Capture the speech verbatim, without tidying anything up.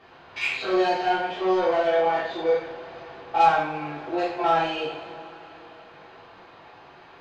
So that I'm sure whether I wanted to work um, with my